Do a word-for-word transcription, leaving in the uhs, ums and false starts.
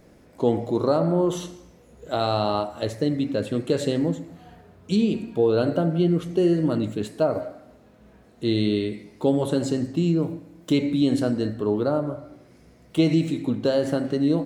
concurramos a, a esta invitación que hacemos y podrán también ustedes manifestar eh, cómo se han sentido, qué piensan del programa, qué dificultades han tenido